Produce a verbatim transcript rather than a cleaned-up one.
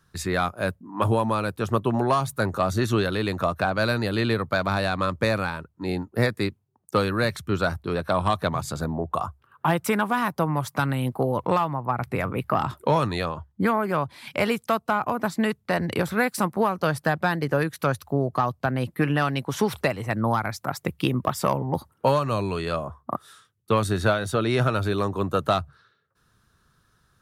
Et mä huomaan, että jos mä tuun mun lasten kanssa, Sisu ja Lilin kanssa kävelen ja Lili rupeaa vähän jäämään perään, niin heti toi Rex pysähtyy ja käy hakemassa sen mukaan. Ai, että siinä on vähän tuommoista niin kuin laumanvartijan vikaa. On, joo. Joo, joo. Eli tota, otas nytten, jos Rex on puolitoista ja bändit on yksitoista kuukautta, niin kyllä ne on niin kuin suhteellisen nuoresta asti kimpas ollut. On ollut, joo. Tosi, se, se oli ihana silloin, kun tota,